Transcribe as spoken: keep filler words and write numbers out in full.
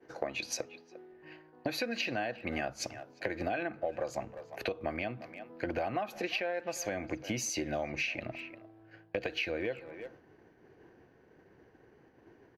кончится. Но все начинает меняться кардинальным образом в тот момент, когда она встречает на своем пути сильного мужчину. Этот человек